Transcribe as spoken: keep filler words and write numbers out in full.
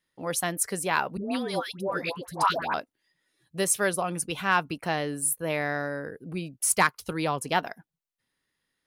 more sense. Because, yeah, we really like were able to take out this for as long as we have because they're we stacked three all together.